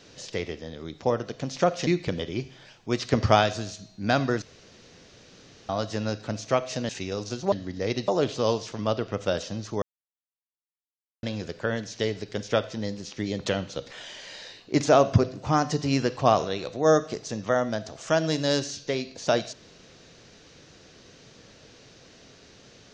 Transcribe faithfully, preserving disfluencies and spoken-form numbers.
stated in a report of the Construction Review Committee, which comprises members knowledge in the construction fields as well, and related as those from other professions who are the current state of the construction industry in terms of its output quantity, the quality of work, its environmental friendliness, state sites.